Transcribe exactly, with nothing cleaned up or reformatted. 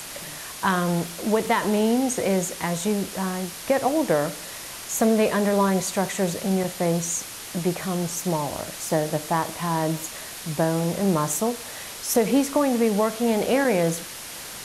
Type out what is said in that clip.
Um, what that means is as you uh, get older, some of the underlying structures in your face become smaller. So the fat pads, bone, and muscle. So he's going to be working in areas